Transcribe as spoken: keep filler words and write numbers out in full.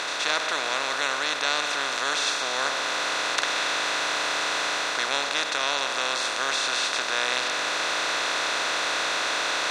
chapter one. We're going to read down through verse four. We won't get to all of those verses today.